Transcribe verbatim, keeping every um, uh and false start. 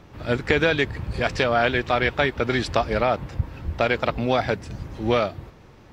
كذلك يحتوي على طريقي تدريج الطائرات. طريق رقم واحد هو